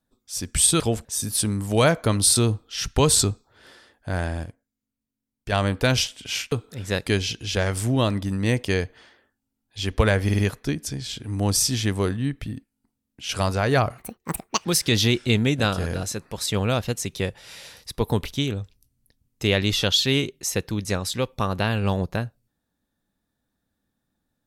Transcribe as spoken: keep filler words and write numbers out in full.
C'est plus ça. Je trouve que si tu me vois comme ça, je suis pas ça. Euh, puis en même temps, je suis exact. Que j'avoue, entre guillemets, que j'ai pas la vérité. T'sais. Moi aussi, j'évolue, puis je suis rendu ailleurs. Moi, ce que j'ai aimé dans, okay. dans cette portion-là, en fait, c'est que c'est pas compliqué, là. T'es allé chercher cette audience-là pendant longtemps.